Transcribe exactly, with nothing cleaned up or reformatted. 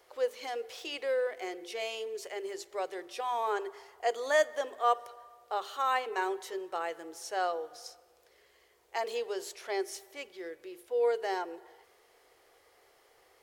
with him Peter and James and his brother John, and led them up a high mountain by themselves. And he was transfigured before them,